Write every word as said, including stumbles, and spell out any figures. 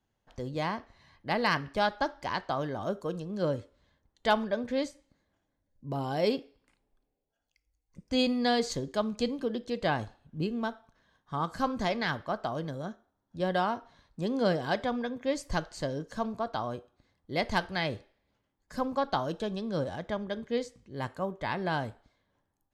tự giá đã làm cho tất cả tội lỗi của những người trong Đấng Christ bởi tin nơi sự công chính của Đức Chúa Trời biến mất. Họ không thể nào có tội nữa. Do đó, những người ở trong Đấng Christ thật sự không có tội. Lẽ thật này, không có tội cho những người ở trong Đấng Christ là câu trả lời